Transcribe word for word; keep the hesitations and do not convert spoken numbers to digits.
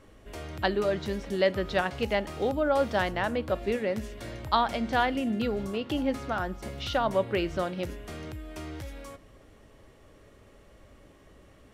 Allu Arjun's leather jacket and overall dynamic appearance are entirely new, making his fans shower praise on him.